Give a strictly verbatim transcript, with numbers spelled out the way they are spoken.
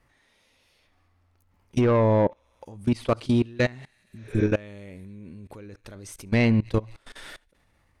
Io ho visto Achille in quelle- in quel travestimento,